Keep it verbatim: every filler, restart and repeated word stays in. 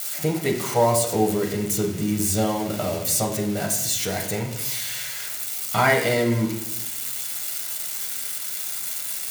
I think they cross over into the zone of something that's distracting. I am